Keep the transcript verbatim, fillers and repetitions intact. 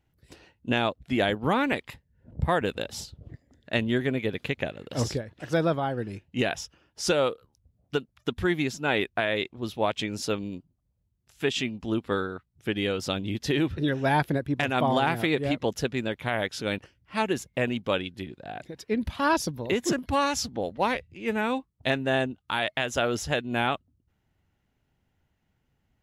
Now, the ironic part of this, and you're going to get a kick out of this. Okay, because I love irony. Yes. So the the previous night, I was watching some fishing blooper videos on YouTube. And you're laughing at people And I'm laughing out. at yep. people tipping their kayaks going, how does anybody do that? It's impossible. It's impossible. Why, you know? And then I, as I was heading out,